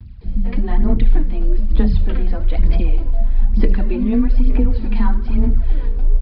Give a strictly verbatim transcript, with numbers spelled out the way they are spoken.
They can learn all different things just for these objects here. So it could be numeracy skills for counting,